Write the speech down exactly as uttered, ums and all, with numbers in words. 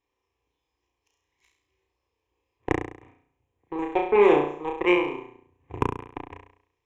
На какое усмотрение?